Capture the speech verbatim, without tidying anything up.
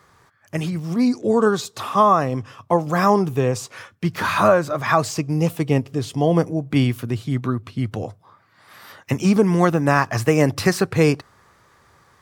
And he reorders time around this because of how significant this moment will be for the Hebrew people. And even more than that, as they anticipate